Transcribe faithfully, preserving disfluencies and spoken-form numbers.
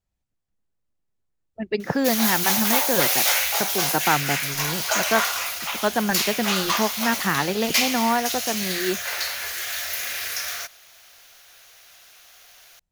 มันเป็นคลื่นค่ะมันทำให้เกิดแบบตะปุ่มตะป่ำแบบนี้แล้วก็ก็จะมันก็จะมีพวกหน้าผาเล็กๆน้อยๆแล้วก็จะมี